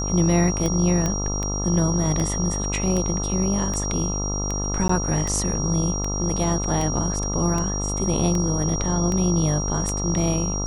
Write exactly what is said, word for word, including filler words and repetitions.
In America and Europe, the nomadism is of trade and curiosity, a progress certainly from the gadfly of Ostaboros to the Anglo and Italomania of Boston Bay.